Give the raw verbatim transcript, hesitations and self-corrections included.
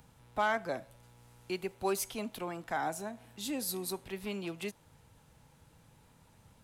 paga. E depois que entrou em casa, Jesus o preveniu de